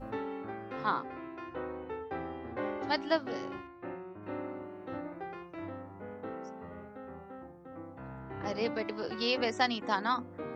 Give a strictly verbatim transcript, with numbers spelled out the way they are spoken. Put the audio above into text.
हाँ, मतलब अरे बट ये वैसा नहीं था ना।